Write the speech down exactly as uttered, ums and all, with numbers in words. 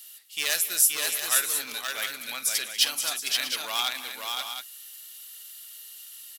He has this he little has part this of him that like wants like, to jump out behind the rock, the rock